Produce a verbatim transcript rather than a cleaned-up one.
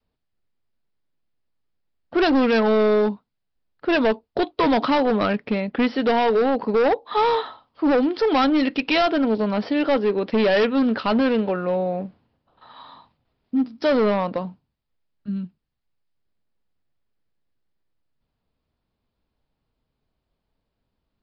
그래, 그래, 어. 그래, 막, 꽃도 막 하고, 막, 이렇게, 글씨도 하고, 그거? 그거 엄청 많이 이렇게 깨야 되는 거잖아, 실 가지고. 되게 얇은, 가늘은 걸로. 진짜 대단하다. 응.